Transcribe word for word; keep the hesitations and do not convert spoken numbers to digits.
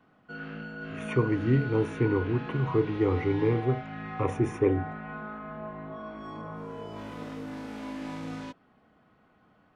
Il surveillait l'ancienne route reliant Genève à Seyssel.